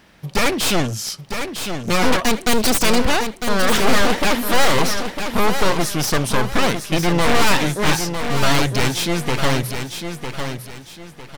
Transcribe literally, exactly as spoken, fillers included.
Dentures! Dentures! Well, and, and just any part? At first, Paul thought this was some sort of prank. He didn't know it was my dentures. They're calling dentures. They're calling dentures.